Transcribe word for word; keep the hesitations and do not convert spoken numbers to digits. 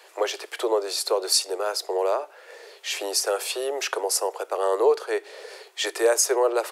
Moi, j'étais plutôt dans des histoires de cinéma à ce moment-là. Je finissais un film, je commençais à en préparer un autre et j'étais assez loin de la fin.